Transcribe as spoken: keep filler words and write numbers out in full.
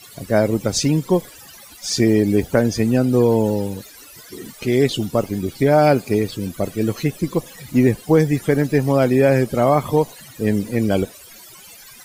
acá de Ruta cinco, se le está enseñando qué es un parque industrial, qué es un parque logístico, y después diferentes modalidades de trabajo en, en la